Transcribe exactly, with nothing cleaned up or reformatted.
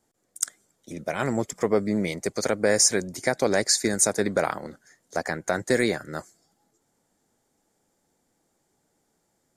Il brano molto probabilmente potrebbe essere dedicato alla ex fidanzata di Brown, la cantante Rihanna.